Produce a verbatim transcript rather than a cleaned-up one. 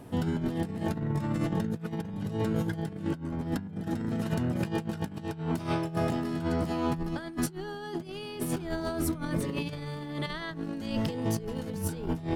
Unto these hills once again I'm making to see